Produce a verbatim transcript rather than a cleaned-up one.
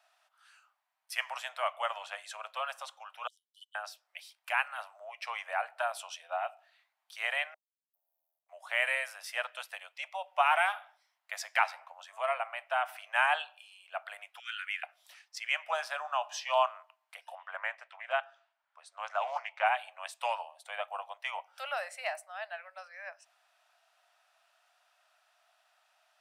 cien por ciento de acuerdo, o sea, y sobre todo en estas culturas mexicanas mucho y de alta sociedad, quieren mujeres de cierto estereotipo para que se casen, como si fuera la meta final y la plenitud de la vida. Si bien puede ser una opción que complemente tu vida, pues no es la única y no es todo. Estoy de acuerdo contigo. Tú lo decías, ¿no? En algunos videos.